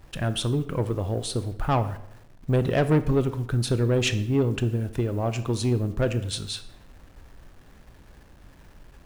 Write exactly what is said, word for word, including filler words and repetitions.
absolute over the whole civil power, made every political consideration yield to their theological zeal and prejudices.